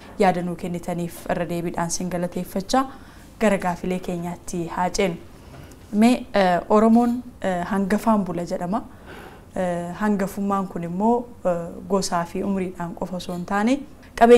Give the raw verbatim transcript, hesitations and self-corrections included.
yaadannoo kennitaniif irra deebiidhaan sin galateeffachaa gara gaafilee keenyaatti haa ceenu. Mee Oromoon hangafaan bula jedhama. Hangafummaan kun immoo gosaa fi umriidhaan qofa osoo hin taane